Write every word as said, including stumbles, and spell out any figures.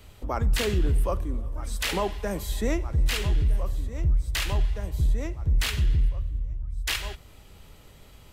Nobody tell you to fucking smoke that shit. Smoke that shit. Smoke that shit.